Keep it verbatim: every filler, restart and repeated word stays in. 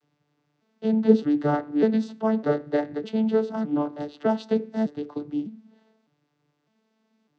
In this regard, we are disappointed that the changes are not as drastic as they could be.